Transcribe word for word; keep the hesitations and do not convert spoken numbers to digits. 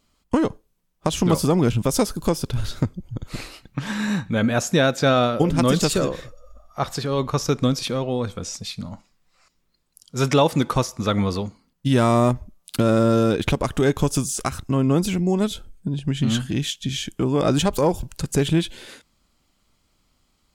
Oh ja. Hast du schon ja. mal zusammengerechnet, was das gekostet hat? Na, im ersten Jahr hat es ja Und hat neunzig Euro, achtzig Euro gekostet, neunzig Euro, ich weiß es nicht genau. Das sind laufende Kosten, sagen wir so. Ja, äh, ich glaube aktuell kostet es acht neunundneunzig im Monat, wenn ich mich nicht mhm. richtig irre. Also ich habe es auch tatsächlich.